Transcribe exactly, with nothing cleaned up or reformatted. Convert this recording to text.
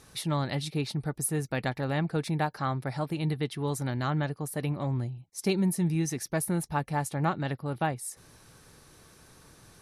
and education purposes by Dr Lam Coaching dot com for healthy individuals in a non-medical setting only. Statements and views expressed in this podcast are not medical advice.